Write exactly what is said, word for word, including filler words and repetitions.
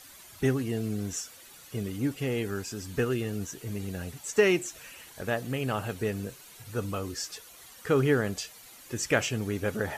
billions in the U K versus billions in the United States. That may not have been the most coherent discussion we've ever